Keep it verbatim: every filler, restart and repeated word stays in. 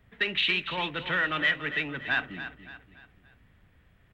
Think she called the turn on everything that's happened.